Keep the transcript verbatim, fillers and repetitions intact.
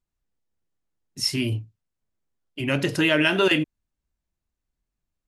Sí. Y no te estoy hablando de...